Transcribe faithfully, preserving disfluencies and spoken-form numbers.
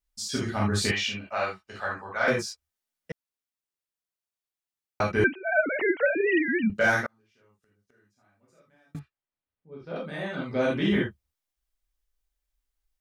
to the conversation of the carnivore diets. Back on the show for the third time. What's up, man? What's up, man? I'm glad to be here.